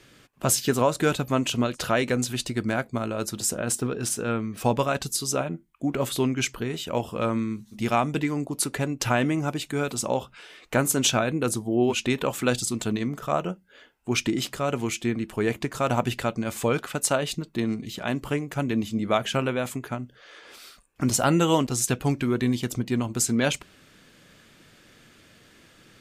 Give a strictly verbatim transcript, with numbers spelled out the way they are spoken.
Was ich jetzt rausgehört habe, waren schon mal drei ganz wichtige Merkmale. Also das erste ist, ähm, vorbereitet zu sein, gut auf so ein Gespräch, auch ähm, die Rahmenbedingungen gut zu kennen. Timing, habe ich gehört, ist auch ganz entscheidend. Also wo steht auch vielleicht das Unternehmen gerade? Wo stehe ich gerade? Wo stehen die Projekte gerade? Habe ich gerade einen Erfolg verzeichnet, den ich einbringen kann, den ich in die Waagschale werfen kann? Und das andere, und das ist der Punkt, über den ich jetzt mit dir noch ein bisschen mehr spreche,